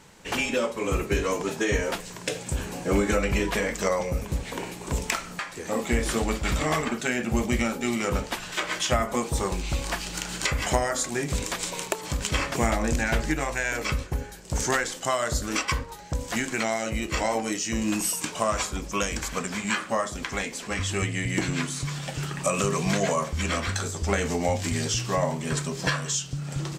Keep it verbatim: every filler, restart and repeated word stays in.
Heat up a little bit over there, and we're gonna get that going. Okay, okay, so with the corn potato, what we're gonna do, we're gonna chop up some parsley. Finally, now if you don't have fresh parsley, you can all, you always use parsley flakes, but if you use parsley flakes, make sure you use a little more, you know, because the flavor won't be as strong as the fresh